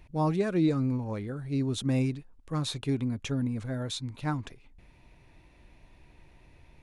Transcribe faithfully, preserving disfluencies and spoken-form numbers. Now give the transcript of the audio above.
While yet a young lawyer, he was made prosecuting attorney of Harrison County.